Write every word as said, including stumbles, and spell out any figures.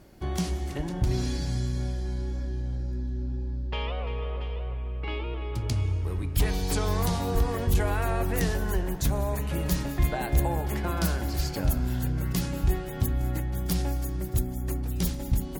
can be, where we kept on driving and talking about all kinds of stuff.